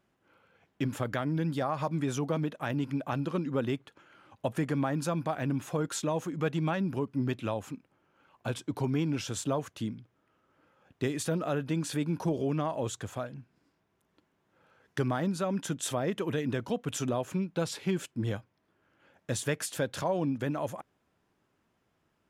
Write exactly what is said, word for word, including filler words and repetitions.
Im vergangenen Jahr haben wir sogar mit einigen anderen überlegt, ob wir gemeinsam bei einem Volkslauf über die Mainbrücken mitlaufen, als ökumenisches Laufteam. Der ist dann allerdings wegen Corona ausgefallen. Gemeinsam zu zweit oder in der Gruppe zu laufen, das hilft mir. Es wächst Vertrauen, wenn auf